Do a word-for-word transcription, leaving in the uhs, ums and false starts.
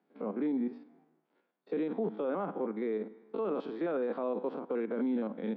los brindis, sería injusto además porque toda la sociedad ha dejado cosas por el camino en